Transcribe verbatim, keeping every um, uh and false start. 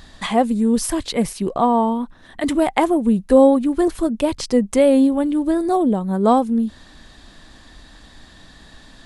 have you such as you are, and wherever we go you will forget the day when you will no longer love me.